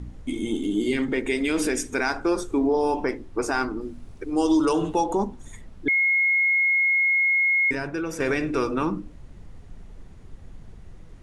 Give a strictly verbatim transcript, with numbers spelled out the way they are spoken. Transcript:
y, y en pequeños estratos tuvo, o sea, moduló un poco la calidad de los eventos, ¿no?